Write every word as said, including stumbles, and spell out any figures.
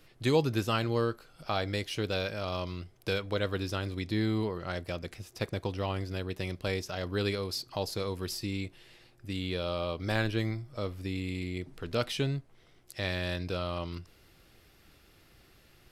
do all the design work. I make sure that um, the whatever designs we do, or I've got the technical drawings and everything in place. I really also oversee the uh, managing of the production, and um,